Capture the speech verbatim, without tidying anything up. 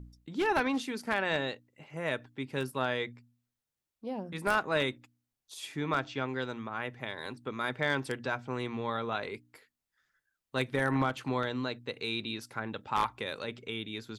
Yeah, that means she was kind of hip because, like, yeah, she's not, like, too much younger than my parents, but my parents are definitely more, like, like, they're much more in, like, the eighties kind of pocket. Like, eighties was